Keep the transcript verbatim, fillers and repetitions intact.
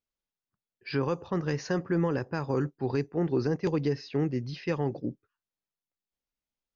Je reprendrai simplement la parole pour répondre aux interrogations des différents groupes.